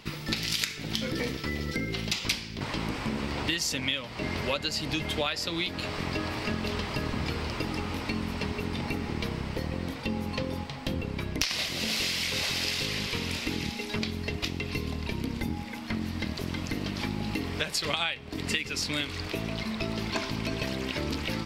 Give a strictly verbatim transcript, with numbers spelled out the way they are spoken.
Okay. This is Emil. What does he do twice a week? That's right, he takes a swim.